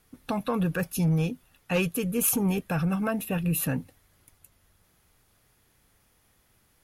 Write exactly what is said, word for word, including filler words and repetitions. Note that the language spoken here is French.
tentant de patiner a été dessiné par Norman Ferguson.